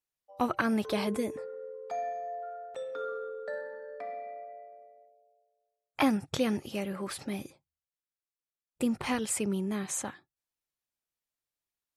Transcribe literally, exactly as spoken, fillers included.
av Annika Hedin. Äntligen är du hos mig. Din päls i min näsa.